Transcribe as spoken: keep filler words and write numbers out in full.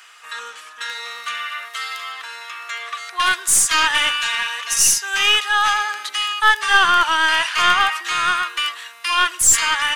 of blue. Once I had a sweetheart, and now I have none. Once I